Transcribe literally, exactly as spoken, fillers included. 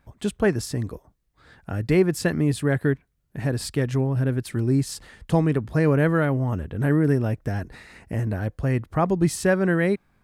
Just play the single. Uh, David sent me his record. It had a schedule ahead of its release, told me to play whatever I wanted, and I really liked that. And I played probably seven or eight.